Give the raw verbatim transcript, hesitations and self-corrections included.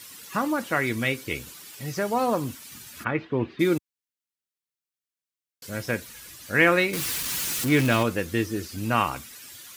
how much are you making? And he said, well, I'm a high school student. And I said, really? You know that this is not